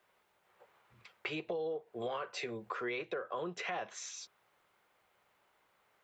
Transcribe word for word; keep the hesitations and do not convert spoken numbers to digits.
People want to create their own tests